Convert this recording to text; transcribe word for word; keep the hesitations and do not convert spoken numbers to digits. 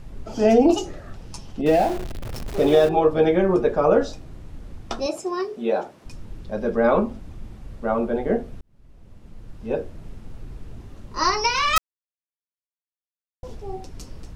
Sing? Yeah? Can you add more vinegar with the colors? This one? Yeah. Add the brown. Brown vinegar. Yep. Oh no!